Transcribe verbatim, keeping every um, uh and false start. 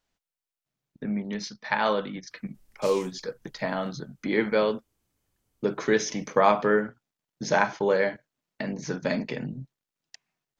The municipality is composed of the towns of Beerveld, Lochristi proper, Zaffelare and Zevenken.